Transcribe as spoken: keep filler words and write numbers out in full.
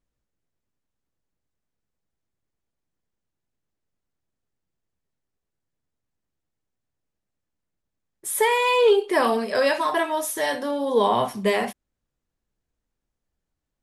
Sei, então, eu ia falar pra você do Love, Death